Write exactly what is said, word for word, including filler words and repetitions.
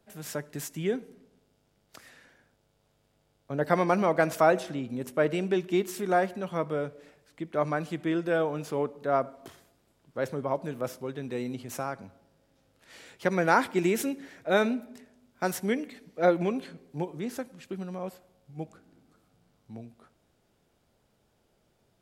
Was sagt es dir? Und da kann man manchmal auch ganz falsch liegen. Jetzt bei dem Bild geht es vielleicht noch, aber es gibt auch manche Bilder und so, da weiß man überhaupt nicht, was wollte denn derjenige sagen. Ich habe mal nachgelesen, ähm, Hans Munk, äh, Munk, wie sagt, spricht man nochmal aus? Munk, Munk.